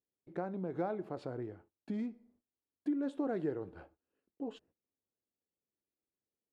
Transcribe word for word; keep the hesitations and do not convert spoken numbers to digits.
κάνει μεγάλη φασαρία. Τι, τι λες τώρα, γέροντα? Πώς?